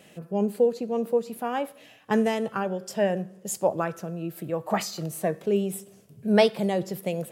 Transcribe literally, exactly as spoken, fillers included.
one forty, one forty-five, and then I will turn the spotlight on you for your questions. So please make a note of things